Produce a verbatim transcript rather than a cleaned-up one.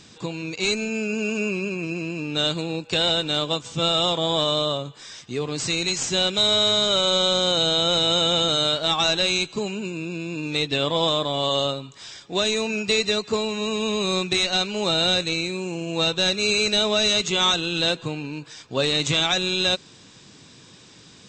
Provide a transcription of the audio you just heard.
إنه كان غفارا يرسل السماء عليكم مدرارا ويمددكم بأموال وبنين ويجعل لكم ويجعل لكم